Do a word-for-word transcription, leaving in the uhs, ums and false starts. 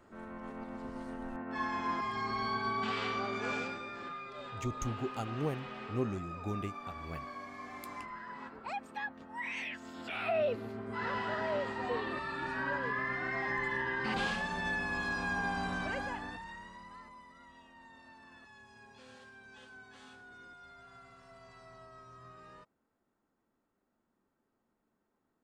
Jotugo ang'wen noloyo gonde ang'wen. It's the police chief!